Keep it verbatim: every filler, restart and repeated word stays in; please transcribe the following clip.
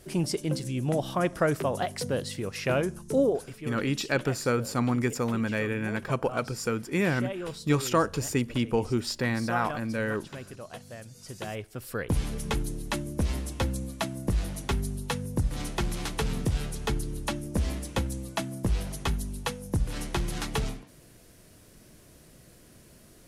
looking to interview more high-profile experts for your show, or if you're you know each episode someone gets eliminated, and a couple episodes in you'll start to see people who stand out and they're matchmaker dot f m today for free.